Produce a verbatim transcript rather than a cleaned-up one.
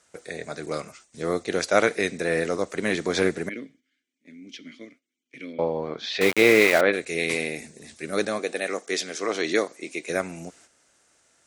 eh, matricularnos. Yo quiero estar entre los dos primeros, si puede ser el primero, es mucho mejor. Pero sé que, a ver, que el primero que tengo que tener los pies en el suelo soy yo y que quedan muy...